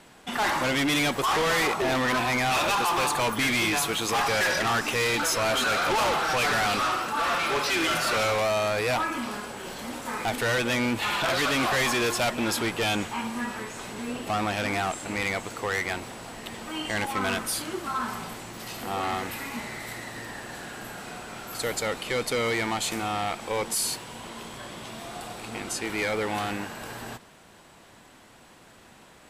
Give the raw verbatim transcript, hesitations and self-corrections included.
I'm going to be meeting up with Corey, and we're going to hang out at this place called B B's, which is like a, an arcade slash like adult playground. So uh, yeah, after everything everything crazy that's happened this weekend, finally heading out and meeting up with Corey again here in a few minutes. Um, starts out Kyoto Yamashina Oats. Can't see the other one.